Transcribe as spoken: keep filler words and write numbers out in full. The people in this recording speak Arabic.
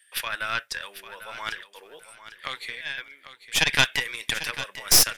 كفالات او ضمان القروض. اوكي اوكي شركات تامين تعتبر مؤسسات